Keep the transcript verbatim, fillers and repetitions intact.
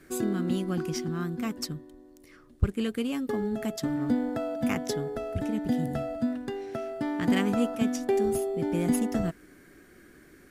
amigo al que llamaban Cacho, porque lo querían como un cachorro, Cacho, porque era pequeño. A través de cachitos, de pedacitos de